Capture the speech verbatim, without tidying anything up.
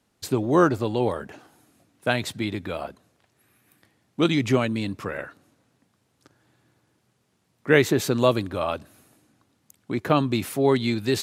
It's the word of the Lord. Thanks be to God. Will you join me in prayer? Gracious and loving God, we come before you this